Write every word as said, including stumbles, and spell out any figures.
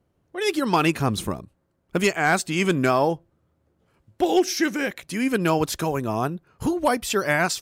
Where do you think your money comes from? Have you asked? Do you even know? Bolshevik! Do you even know what's going on? Who wipes your ass